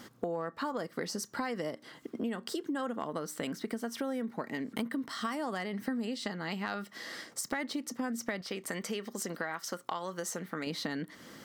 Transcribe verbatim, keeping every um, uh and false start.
or public versus private. You know, keep note of all those things because that's really important, and compile that information. I have spreadsheets upon spreadsheets and tables and graphs with all of this information.